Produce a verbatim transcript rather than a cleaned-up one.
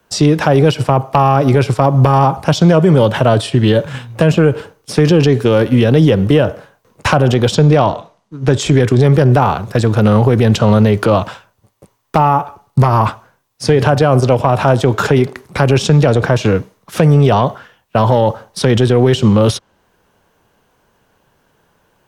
其实它一个是发八，一个是发八，它声调并没有太大区别，但是随着这个语言的演变，它的这个声调的区别逐渐变大，它就可能会变成了那个八八，所以它这样子的话，它就可以，它这声调就开始分阴阳，然后所以这就是为什么